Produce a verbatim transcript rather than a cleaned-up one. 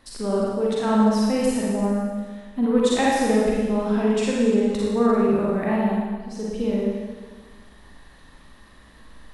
slope which Alma's face had worn, and which Exeter people had attributed to worry over Anna, disappeared.